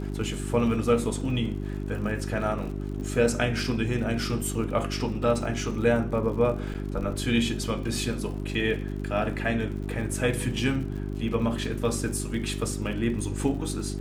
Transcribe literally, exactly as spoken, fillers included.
Zum Beispiel, vor allem wenn du sagst, aus Uni, wenn man jetzt, keine Ahnung, du fährst eine Stunde hin, eine Stunde zurück, acht Stunden das, eine Stunde lernen, bla bla bla, dann natürlich ist man ein bisschen so, okay, gerade keine, keine Zeit für Gym, lieber mache ich etwas jetzt so wirklich, was in meinem Leben so ein Fokus ist.